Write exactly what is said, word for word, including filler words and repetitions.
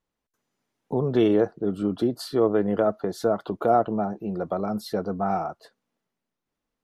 Un die le judicio venira pesar tu karma in le balantia de Maat.